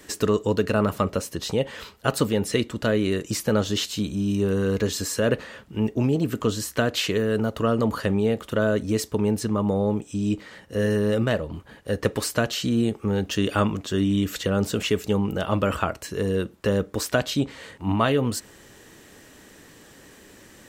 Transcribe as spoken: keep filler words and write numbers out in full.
Jest to odegrana fantastycznie, a co więcej tutaj i scenarzyści, i reżyser umieli wykorzystać naturalną chemię, która jest pomiędzy Mamą i Merą. Te postaci, czyli, czyli wcielającą się w nią Amber Heard, te postaci mają